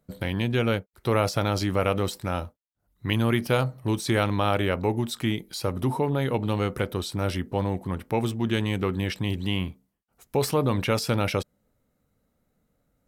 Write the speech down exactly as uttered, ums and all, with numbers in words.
nedele, ktorá sa nazýva Radostná. Minorita Lucián Mária Bogucký sa v duchovnej obnove preto snaží ponúknuť povzbudenie do dnešných dní. V poslednom čase naša